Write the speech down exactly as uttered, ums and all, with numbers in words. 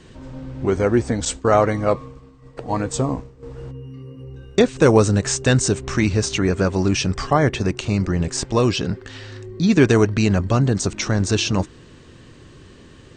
with everything sprouting up on its own. If there was an extensive prehistory of evolution prior to the Cambrian explosion, either there would be an abundance of transitional